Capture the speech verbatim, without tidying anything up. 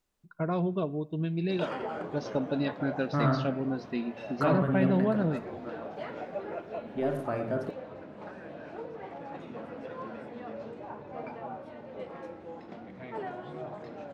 खड़ा होगा वो तुम्हें मिलेगा, प्लस कंपनी अपने तरफ से एक्स्ट्रा हाँ बोनस देगी, तो ज्यादा कंपनी फायदा अपने हुआ ना तरफ भाई। से होगा। यार फायदा तो